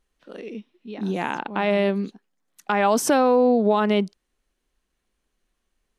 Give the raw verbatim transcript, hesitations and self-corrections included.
Yes, yeah. I am. I also wanted